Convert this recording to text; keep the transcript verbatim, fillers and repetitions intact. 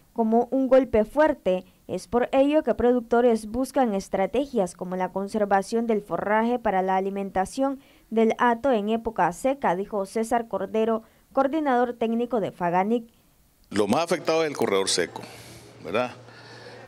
como un golpe fuerte. Es por ello que productores buscan estrategias como la conservación del forraje para la alimentación del hato en época seca, dijo César Cordero, coordinador técnico de Faganic. Lo más afectado es el corredor seco, ¿verdad?